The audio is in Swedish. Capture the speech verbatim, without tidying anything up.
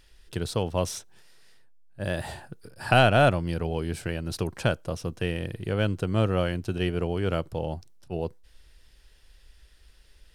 så fast eh, här är de ju rådjursren i stort sett. Alltså det, jag vet inte, Mörra har ju inte drivit rådjur här på två